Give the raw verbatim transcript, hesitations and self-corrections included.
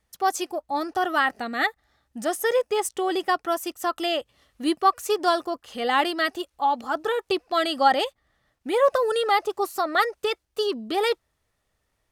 पछिको अन्तर्वार्तामा जसरी त्यस टोलीका प्रशिक्षकले विपक्षी दलको खेलाडीमाथि अभद्र टिप्पणी गरे, मेरो त उनीमाथिको सम्मान त्यतिबेलै